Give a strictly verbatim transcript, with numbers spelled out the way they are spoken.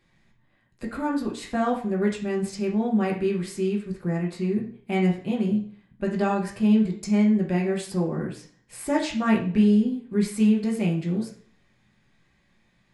The crumbs which fell from the rich man's table might be received with gratitude, and if any, but the dogs came to tend the beggar's sores. Such might be received as angels,